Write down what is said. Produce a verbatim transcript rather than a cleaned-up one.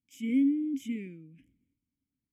Jinju.